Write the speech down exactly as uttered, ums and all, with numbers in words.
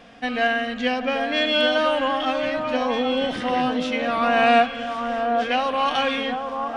على جبل لرأيته خاشعا لرأيت